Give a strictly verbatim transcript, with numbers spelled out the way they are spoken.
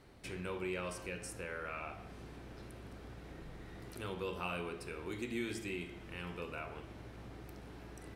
sure nobody else gets their, uh, and we'll build Hollywood too. We could use the, and we'll build that one.